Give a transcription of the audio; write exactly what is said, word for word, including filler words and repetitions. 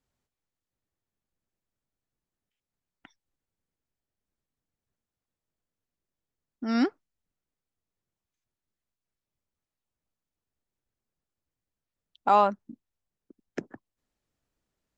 امم. اه.